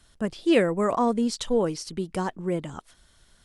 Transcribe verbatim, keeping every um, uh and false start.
But here were all these toys to be got rid of.